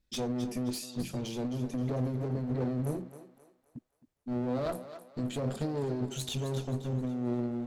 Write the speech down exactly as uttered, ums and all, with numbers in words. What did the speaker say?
jamais été aussi, enfin j'ai jamais été gardé comme Galeno. Voilà. Et puis après, euh, tout ce qui va être autour de